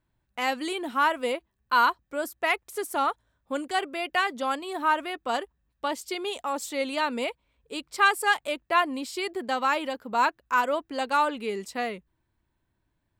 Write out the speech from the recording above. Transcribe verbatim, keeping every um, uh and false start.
Evelyn Harvey आ प्रोस्पेक्टसँ हुनकर बेटा जॉनी हार्वे पर पश्चिमी ऑस्ट्रेलियामे इच्छासँ एकटा निषिद्ध दवाइ रखबाक आरोप लगाओल गेल छै।